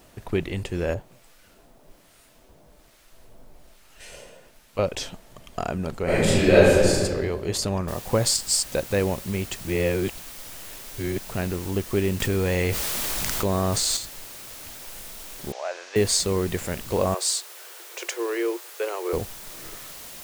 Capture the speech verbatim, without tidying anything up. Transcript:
liquid into there. But I'm not going to do that necessarily. If someone requests that they want me to be able to kind of liquid into a glass, either this or a different glass tutorial, then I will.